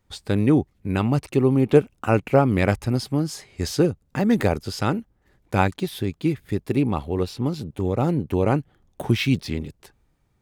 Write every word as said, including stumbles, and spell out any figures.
دوستن نیو نَمتھ kilometre ultra marathons منٛز حصہٕ امہ غرضہٕ سان تاکہ سُہ ہیٚکہ فطری ماحولس منٛز دوران دوران خوشی ژینتھ۔